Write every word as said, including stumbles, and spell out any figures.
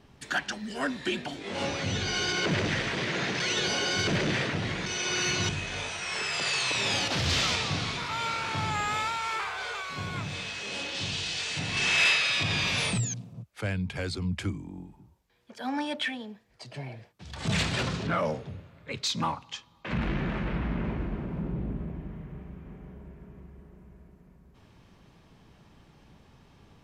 You've got to warn people. Phantasm two. It's only a dream. It's a dream. No, it's not.